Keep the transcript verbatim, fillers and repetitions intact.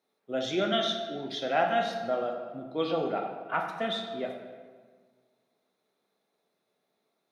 Lesions ulcerades de la mucosa oral, aftes i